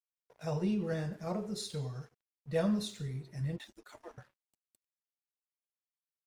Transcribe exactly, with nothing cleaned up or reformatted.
Ali ran out of the store, down the street and into the car.